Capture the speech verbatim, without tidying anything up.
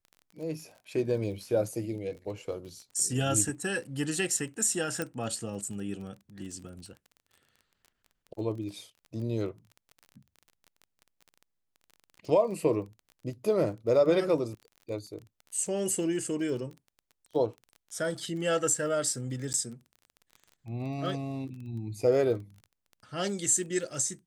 Neyse bir şey demeyelim. Siyasete girmeyelim. Boş ver biz. Siyasete gireceksek de siyaset başlığı altında girmeliyiz bence. Olabilir. Dinliyorum. Var mı sorun? Bitti mi? Berabere Ben kalırız derse. son soruyu soruyorum. Sor. Sen kimya da seversin, bilirsin. Ha- Hmm, severim. Hangisi bir asit